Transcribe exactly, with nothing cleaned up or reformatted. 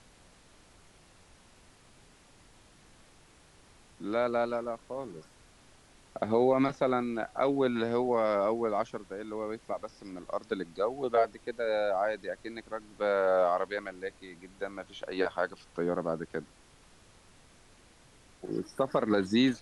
لا لا لا لا خالص. هو مثلا اول هو اول عشر دقايق اللي هو بيطلع بس من الارض للجو، بعد كده عادي اكنك راكبه عربيه ملاكي جدا، ما فيش اي حاجه في الطياره بعد كده. والسفر لذيذ.